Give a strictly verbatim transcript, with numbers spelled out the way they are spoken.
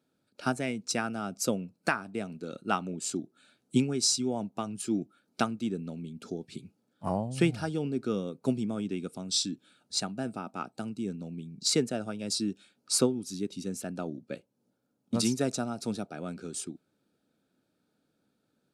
他在加纳种大量的辣木树，因为希望帮助当地的农民脱贫。哦，所以他用那个公平贸易的一个方式，想办法把当地的农民，现在的话应该是收入直接提升三到五倍，已经在加纳种下百万棵树。